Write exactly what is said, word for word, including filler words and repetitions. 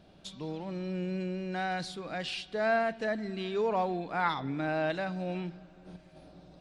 يصدر الناس أشتاتا ليروا أعمالهم